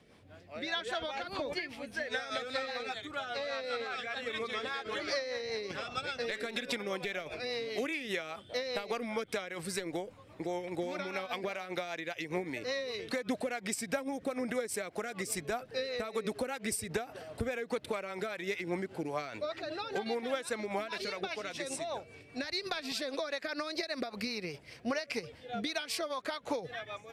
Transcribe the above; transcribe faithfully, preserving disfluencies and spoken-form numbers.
birashoboka ko reka ngira ikintu nongeraho uriya ntabwo ari umumotari uvuze ngo ngo ngo umuntu angwarangarira inkumi twe dukora gisida nkuko nundi wese yakora gisida ntabwo dukora gisida kubera yuko twarangariye inkumi ku ruhande umuntu wese mu muhanda ashobora gukora gisida narimbajije ngo reka nongere mbabwire mureke birashoboka ko